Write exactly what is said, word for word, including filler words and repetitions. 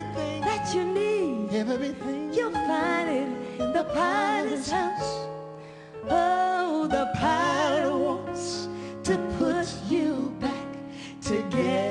that you need, everything you'll find it in the Potter's house. Oh, the Potter wants to put you back together.